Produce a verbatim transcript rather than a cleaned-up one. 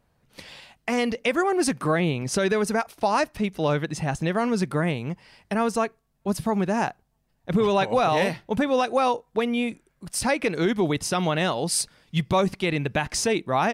And everyone was agreeing. So there was about five people over at this house and everyone was agreeing. And I was like, what's the problem with that? And people were like, well, yeah. well, people were like, well, when you take an Uber with someone else, you both get in the back seat, right?